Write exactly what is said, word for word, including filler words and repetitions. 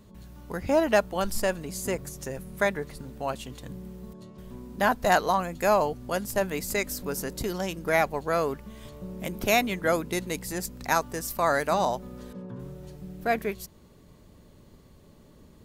We're headed up one seventy-six to Fredericton, Washington. Not that long ago, one seventy-six was a two-lane gravel road, and Canyon Road didn't exist out this far at all. Fredericton